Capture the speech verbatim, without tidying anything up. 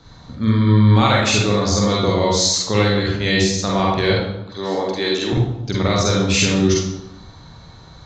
Marek się do nas zameldował z kolejnych miejsc na mapie, którą odwiedził. Tym razem się już